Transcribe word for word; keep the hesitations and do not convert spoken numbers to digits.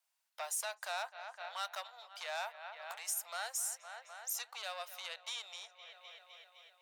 Pasaka, mwaka mpya, Christmas, siku ya wafia dini.